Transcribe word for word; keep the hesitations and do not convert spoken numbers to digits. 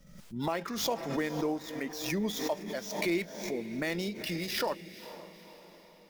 Microsoft Windows makes use of Escape for many key shortcuts.